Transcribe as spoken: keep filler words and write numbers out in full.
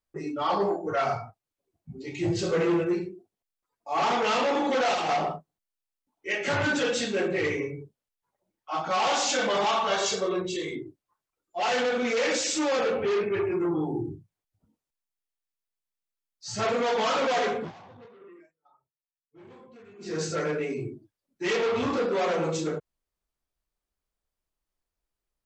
ఈ నామము కూడా లిఖించబడి ఉన్నది. ఆ నామము కూడా ఎక్కడి నుంచి వచ్చిందంటే ఆకాశ మహాకాశము నుంచి ఆయనకు యేసు అని పేరు పెట్టినవు సర్వ మానవాళి విముక్తుడిని చేస్తాడని దేవదూత ద్వారా వచ్చిన